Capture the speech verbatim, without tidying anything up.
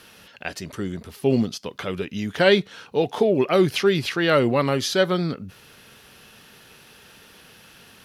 at improving performance dot co dot U K or call oh three three oh, one oh seven